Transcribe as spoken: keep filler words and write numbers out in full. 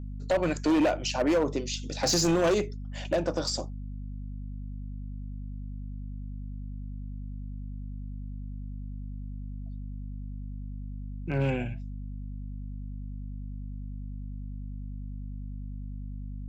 تضطر انك تقول لا مش هبيعه وتمشي، بتحسس ان هو ايه، لا انت تخسر. امم